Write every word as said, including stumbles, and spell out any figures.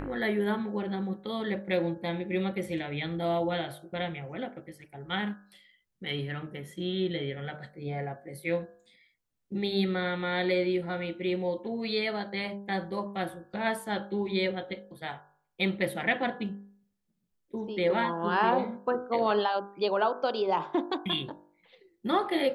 Como la ayudamos, guardamos todo. Le pregunté a mi prima que si le habían dado agua de azúcar a mi abuela para que se calmara. Me dijeron que sí, le dieron la pastilla de la presión. Mi mamá le dijo a mi primo, tú llévate estas dos para su casa, tú llévate, o sea, empezó a repartir. Tú Sí, te vas, como, tú te vas, ah, pues tú te como vas. la, llegó la autoridad. Sí. No, que